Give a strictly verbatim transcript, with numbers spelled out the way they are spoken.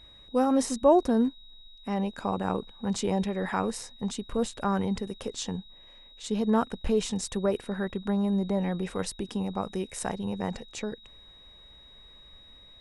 "Well, Missus Bolton," Annie called out when she entered her house, and she pushed on into the kitchen. She had not the patience to wait for her to bring in the dinner before speaking about the exciting event at church.